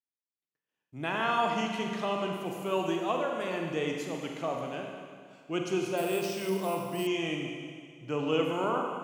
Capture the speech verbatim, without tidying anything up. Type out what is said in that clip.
Now he can come and fulfill the other mandates of the covenant, which is that issue of being deliverer,